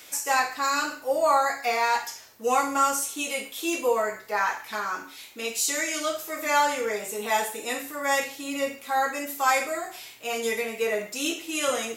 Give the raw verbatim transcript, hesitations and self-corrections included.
dot com or at warm mouse heated keyboard dot com. Make sure you look for Valuraze. It has the infrared heated carbon fiber, and you're going to get a deep healing